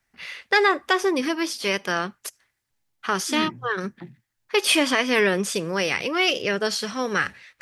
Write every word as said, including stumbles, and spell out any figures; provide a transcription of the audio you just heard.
但那但是你会不会觉得好像嗯会缺少一些人情味啊？因为有的时候嘛，